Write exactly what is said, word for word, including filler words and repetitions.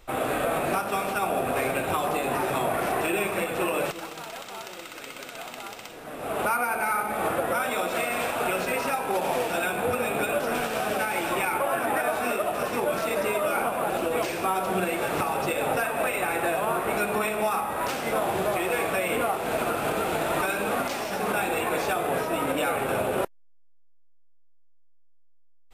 它装上我们的一个套件之后，绝对可以做得出一个效果。当然啦，它有些有些效果可能不能跟不太一样，但是这是我们现阶段所研发出的一个套件，在未来的一个规划，绝对可以跟现在的一个效果是一样的。